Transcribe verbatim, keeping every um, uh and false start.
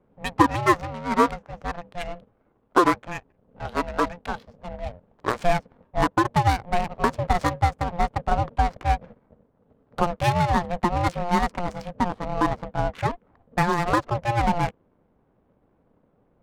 determinados minerales que se requieren para que los animalitos estén bien. O sea, la parte más interesante de este, de este producto es que contiene las vitaminas y minerales que necesitan los animales en producción, pero además contiene la